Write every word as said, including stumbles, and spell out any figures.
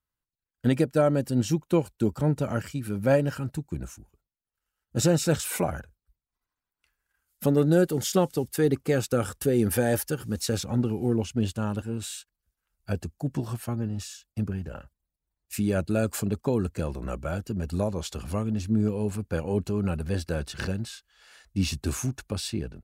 En ik heb daar met een zoektocht door krantenarchieven weinig aan toe kunnen voegen. Er zijn slechts flarden. Van der Neut ontsnapte op tweede kerstdag tweeënvijftig met zes andere oorlogsmisdadigers uit de koepelgevangenis in Breda. Via het luik van de kolenkelder naar buiten, met ladders de gevangenismuur over, per auto naar de West-Duitse grens, die ze te voet passeerden.